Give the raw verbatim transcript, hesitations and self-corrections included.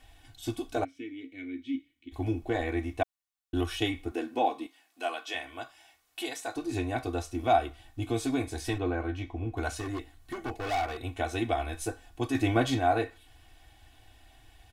su tutta la serie R G, che comunque ha ereditato lo shape del body dalla Gem, che è stato disegnato da Steve Vai. Di conseguenza, essendo la R G comunque la serie più popolare in casa Ibanez, potete immaginare